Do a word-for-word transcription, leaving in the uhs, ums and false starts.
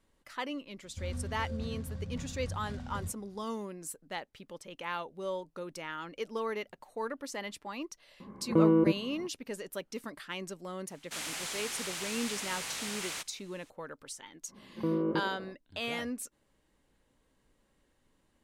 cutting interest rates. So that means that the interest rates on, on some loans that people take out will go down. It lowered it a quarter percentage point to a range because it's like different kinds of loans have different interest rates. So the range is now two to two and a quarter percent. Um, and